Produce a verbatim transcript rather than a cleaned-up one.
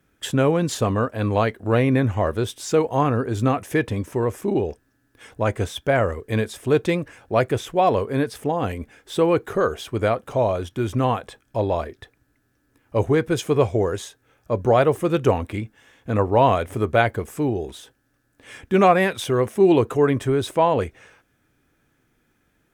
Snow in summer, and like rain in harvest, so honor is not fitting for a fool. Like a sparrow in its flitting, like a swallow in its flying, so a curse without cause does not alight. A whip is for the horse, a bridle for the donkey, and a rod for the back of fools. Do not answer a fool according to his folly,